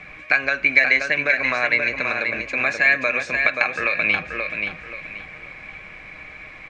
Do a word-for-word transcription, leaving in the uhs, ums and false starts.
tanggal tiga Desember kemarin nih teman-teman. Cuma saya baru sempat upload nih.